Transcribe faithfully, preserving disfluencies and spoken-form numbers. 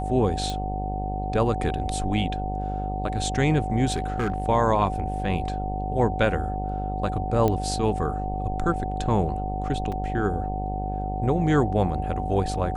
voice, delicate and sweet, like a strain of music heard far off and faint, or better, like a bell of silver, a perfect tone, crystal pure. No mere woman had a voice like